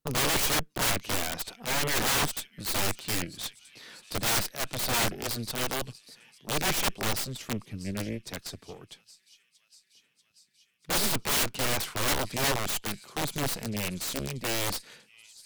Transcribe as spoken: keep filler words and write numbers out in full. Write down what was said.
Leadership Podcast. I'm your host, Zach Hughes. Today's episode is entitled Leadership Lessons from Community Tech Support. This is a podcast for all of you who spent Christmas and the ensuing days